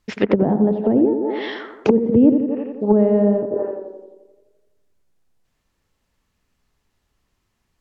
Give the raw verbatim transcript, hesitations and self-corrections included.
بتبقى اغلى شويه، وسرير و